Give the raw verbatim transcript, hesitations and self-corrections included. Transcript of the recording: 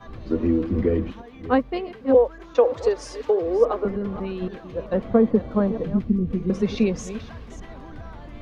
that he was engaged. I think what shocked us all, other than the atrocious crimes that he committed, was the sheer